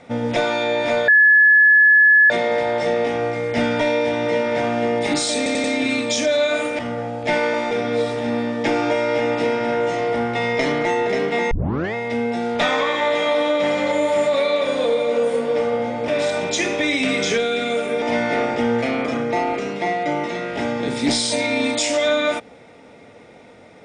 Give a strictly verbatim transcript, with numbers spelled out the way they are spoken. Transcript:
You see